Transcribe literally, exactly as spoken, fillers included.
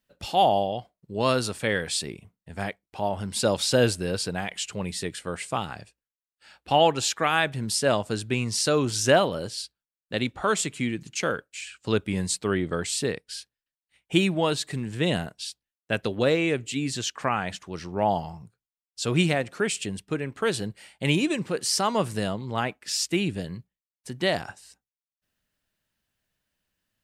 Paul was a Pharisee. In fact, Paul himself says this in Acts twenty-six, verse five. Paul described himself as being so zealous that he persecuted the church, Philippians three, verse six. He was convinced that the way of Jesus Christ was wrong, so he had Christians put in prison, and he even put some of them, like Stephen, to death.